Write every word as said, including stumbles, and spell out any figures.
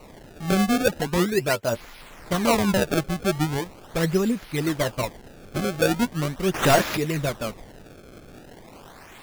मंदिरं सजवली जातात, समारंभाप्रतीचे दिवे प्रज्वलित केले जातात आणि वैदिक मंत्रोच्चार केले जातात.